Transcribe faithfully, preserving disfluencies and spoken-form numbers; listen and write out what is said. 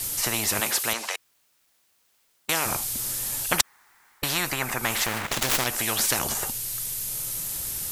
to these unexplained things. Yeah. I'm just giving you the information to decide for yourself.